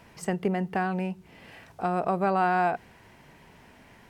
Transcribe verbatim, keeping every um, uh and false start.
sentimentálny, oveľa